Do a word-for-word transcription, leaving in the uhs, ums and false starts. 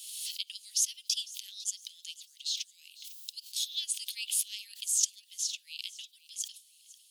and over seventeen thousand buildings were destroyed. What caused the Great Fire is still a mystery, and no one was